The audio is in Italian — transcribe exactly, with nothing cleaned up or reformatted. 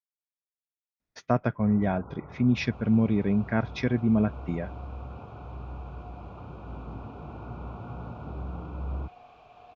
Stata con gli altri, finisce per morire in carcere di malattia.